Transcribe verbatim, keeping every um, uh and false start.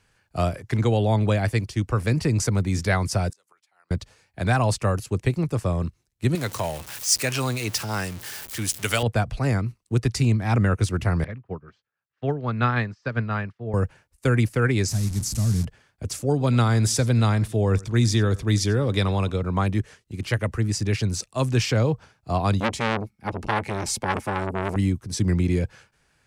uh, can go a long way, I think, to preventing some of these downsides of retirement. And that all starts with picking up the phone, giving a call, scheduling a time to develop that plan with the team at America's Retirement Headquarters. four one nine, seven nine four, three oh three oh is how you get started. That's four one nine, seven nine four, three oh three oh. Again, I want to go and remind you, you can check out previous editions of the show uh, on YouTube, Apple Podcasts, Spotify, wherever you consume your media.